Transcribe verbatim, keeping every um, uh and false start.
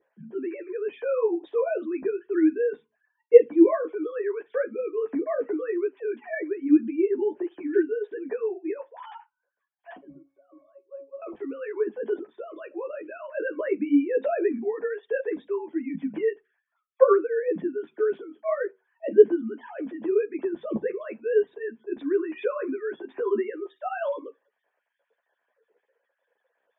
the beginning of the show. So as we go through this, if you are familiar with Fred Vogel, if you are familiar with Toe Tag, that you would be able to hear this and go, you know, wow, that doesn't sound like, like what I'm familiar with, that doesn't sound like what I know, and it might be a diving board or a stepping stone for you to get further into this person's art, and this is the time to do it, because something like this, it's, it's really showing the versatility and the style and the